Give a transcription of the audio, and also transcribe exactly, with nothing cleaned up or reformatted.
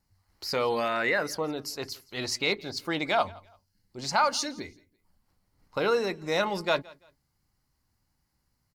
So uh, yeah, this one it's it's it escaped and it's free to go, which is how it should be. Clearly, the, the animals got